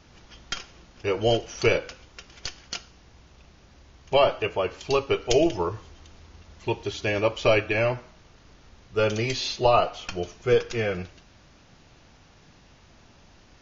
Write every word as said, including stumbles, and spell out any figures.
it won't fit. But if I flip it over, flip the stand upside down, then these slots will fit in